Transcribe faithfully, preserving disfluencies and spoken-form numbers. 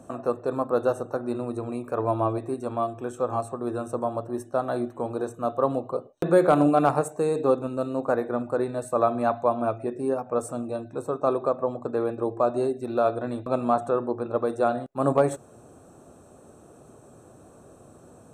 તોતેરમાં પ્રજાસત્તાક દિનની ઉજવણી કરવામાં આવી હતી, જેમાં અંકલેશ્વર હાંસોટ વિધાનસભા મત વિસ્તારના યુથ કોંગ્રેસના પ્રમુખ દિલીપભાઈ કાનુંગાના હસ્તે ધ્વજવંદનનો કાર્યક્રમ કરીને સલામી આપવામાં આવી હતી। આ પ્રસંગે અંકલેશ્વર તાલુકા પ્રમુખ દેવેન્દ્ર ઉપાધ્યાય, જિલ્લા અગ્રણી મગન માસ્ટર ભૂપેન્દ્રભાઈ જાની, મનુભાઈ